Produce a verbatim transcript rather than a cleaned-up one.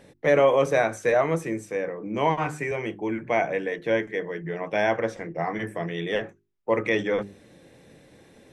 Pero, o sea, seamos sinceros, no ha sido mi culpa el hecho de que pues, yo no te haya presentado a mi familia, porque yo